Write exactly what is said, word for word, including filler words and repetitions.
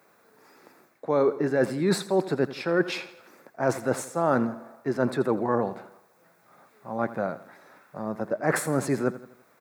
quote, is as useful to the church as the sun is unto the world. I like that. Uh, that the excellencies of the